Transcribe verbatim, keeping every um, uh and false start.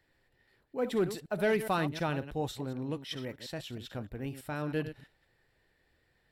Wedgwood's a very fine china, porcelain and luxury accessories company founded